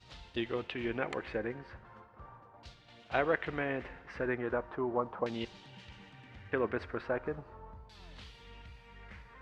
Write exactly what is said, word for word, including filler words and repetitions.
You go to your network settings. I recommend setting it up to one hundred twenty kilobits per second.